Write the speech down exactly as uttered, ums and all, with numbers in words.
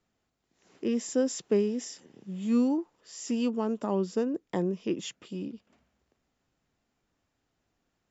Acexspade You C one thousand and H P